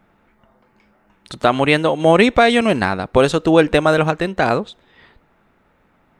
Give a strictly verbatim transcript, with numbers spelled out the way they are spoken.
Tú estás muriendo. Morir para ellos no es nada. Por eso tuvo el tema de los atentados.